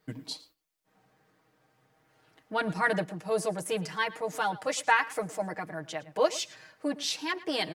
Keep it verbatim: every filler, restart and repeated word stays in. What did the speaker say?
students. One part of the proposal received high-profile pushback from former Governor Jeb Bush, who championed